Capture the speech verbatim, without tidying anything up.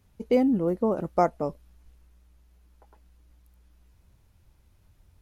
Repiten luego el parto.